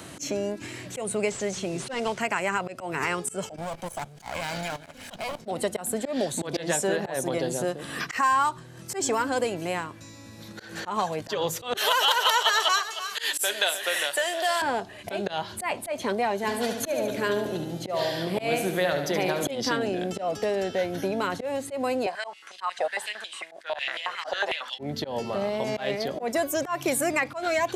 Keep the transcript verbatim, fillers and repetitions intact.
亲做出嘅事情，虽然讲大家也还会讲哎，吃红了不反白啊那样。哎，某家家私就是某时间师，某时间师。好，最喜欢喝的饮料，好好回答。酒村。真的，真的，真的，真的。再再强调一下，是健康饮酒，我们是非常健康健康饮酒，对对对，迪玛就是西蒙也喝葡萄酒，对身体循环也好，喝点红酒嘛，红白酒。我就知道，其实俺看到也听